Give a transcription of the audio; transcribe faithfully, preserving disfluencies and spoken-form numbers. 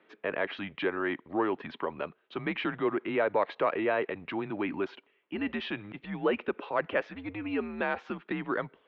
and actually generate royalties from them. So make sure to go to A I box dot A I and join the waitlist. In addition, if you like the podcast, if you could do me a massive favor and